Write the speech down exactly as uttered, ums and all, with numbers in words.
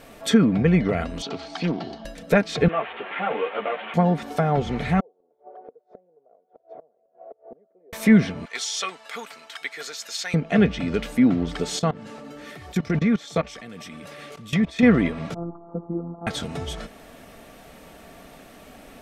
Two milligrams of fuel. That's enough to power about twelve thousand houses. Fusion is so potent because it's the same energy that fuels the sun. To produce such energy, deuterium atoms